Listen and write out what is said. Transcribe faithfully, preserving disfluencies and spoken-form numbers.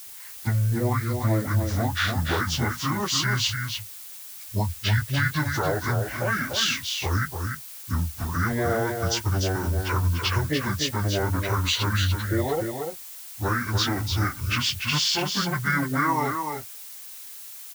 the more you grow in virtue, right? So the Pharisees were deeply devout and pious, right? right? They would pray a lot, they'd spend a lot of time in the temple, they'd spend a lot of their time studying Torah, right? And so, so just, just something to be aware of.